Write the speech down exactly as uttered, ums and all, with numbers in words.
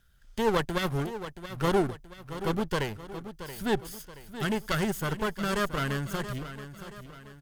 ते वटवाघूळ, गरुड, कबुतरे, स्विफ्ट आणि काही सरपटणाऱ्या प्राण्यांसाठी